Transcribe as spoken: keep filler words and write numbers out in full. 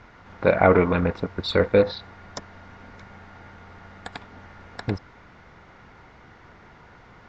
the outer limits of the surface.